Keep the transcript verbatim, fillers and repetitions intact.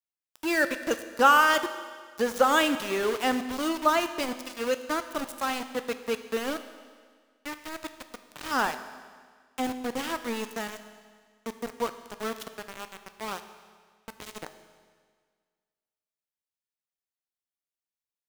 Here, because God designed you and blew life into you. It's not some scientific big boon. You're here because of God. And for that reason, it's important to worship and honor the one who made us.